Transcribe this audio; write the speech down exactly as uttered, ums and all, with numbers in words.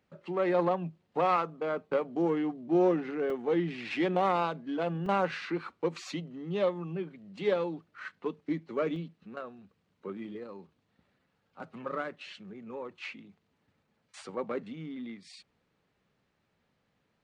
светлая лампада тобою, Боже, вожжена для наших повседневных дел, что ты творить нам повелел. От мрачной ночи освободились